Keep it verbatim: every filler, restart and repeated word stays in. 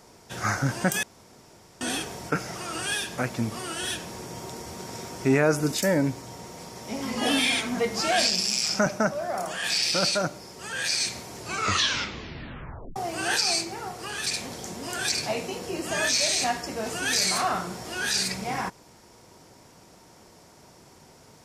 I can... He has the chin. The chin. Plural. I know. I think you sound good enough to go see your mom. Yeah.